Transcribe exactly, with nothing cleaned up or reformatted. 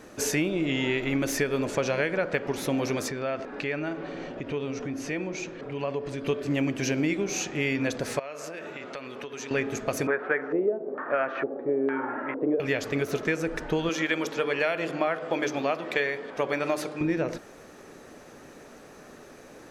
Sim, e, e Macedo não foge à regra, até porque somos uma cidade pequena e todos nos conhecemos. Do lado opositor tinha muitos amigos e nesta fase, e estando todos eleitos para a Assembleia de Freguesia, acho que, e tenho, aliás, tenho a certeza que todos iremos trabalhar e remar para o mesmo lado, que é para o bem da nossa comunidade.